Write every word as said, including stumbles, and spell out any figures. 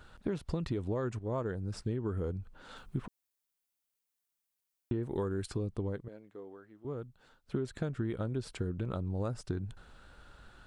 There is plenty of large water in this neighborhood. Before he gave orders to let the white man go where he would, through his country undisturbed and unmolested.